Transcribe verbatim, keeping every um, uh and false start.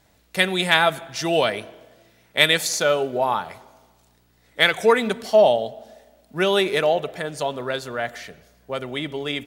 Can we have joy? And if so, why? And according to Paul, really it all depends on the resurrection, whether we believe